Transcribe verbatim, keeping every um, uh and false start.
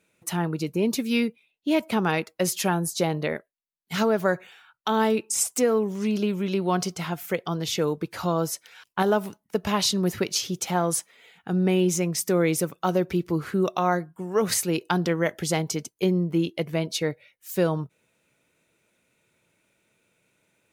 the time we did the interview, he had come out as transgender. However, I still really, really wanted to have Frit on the show because I love the passion with which he tells amazing stories of other people who are grossly underrepresented in the adventure film.